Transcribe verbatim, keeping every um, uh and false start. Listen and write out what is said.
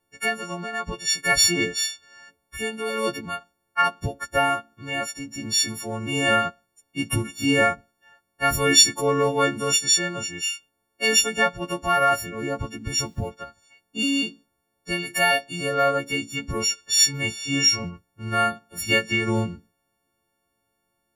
Этого на работу și cașești. Când o urmă, apucta, mi-a stintim sinfonia, i Turchia. Τα βοήσει κολόγο εντός της Ένωσης, έστω και από το παράθυρο ή από την πίσω πόρτα. Ή τελικά η Ελλάδα και η Κύπρος συνεχίζουν να διατηρούν